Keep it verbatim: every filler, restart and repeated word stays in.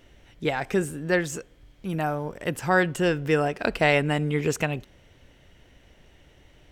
Yeah, because there's, you know, it's hard to be like, okay, and then you're just going to